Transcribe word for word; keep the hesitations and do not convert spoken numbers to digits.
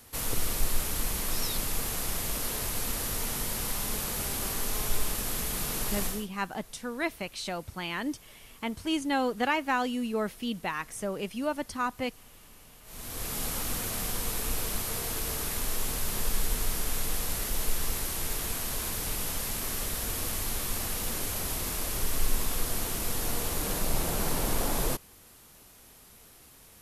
Because we have a terrific show planned. And please know that I value your feedback. So if you have a topic